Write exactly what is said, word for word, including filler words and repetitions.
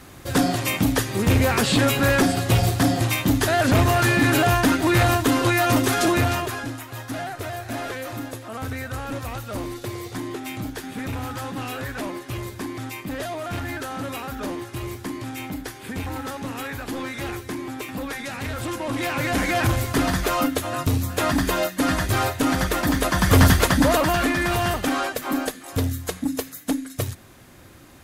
We got shipments.